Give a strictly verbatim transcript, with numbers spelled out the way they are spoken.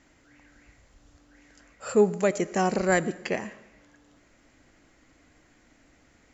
хватит арабика